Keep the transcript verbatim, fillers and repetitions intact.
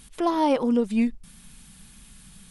Fly, all of you.